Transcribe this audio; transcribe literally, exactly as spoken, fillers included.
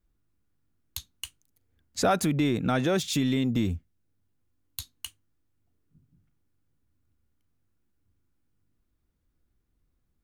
Saturday na just chilling day.